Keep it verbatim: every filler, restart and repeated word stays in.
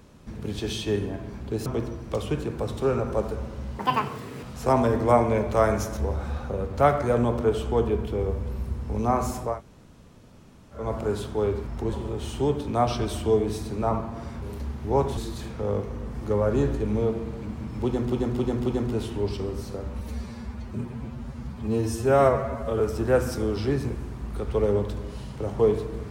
причащения. То есть быть, по сути, построено под вот это самое главное таинство. Так ли оно происходит у нас с вами? Оно происходит. Пусть суд нашей совести нам вот э, говорит, и мы будем, будем, будем, будем прислушиваться. Нельзя разделять свою жизнь, которая вот проходит